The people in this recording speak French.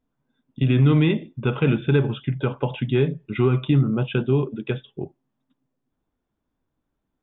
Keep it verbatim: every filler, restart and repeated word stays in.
Il est nommé d'après le célèbre sculpteur portugais Joaquim Machado de Castro.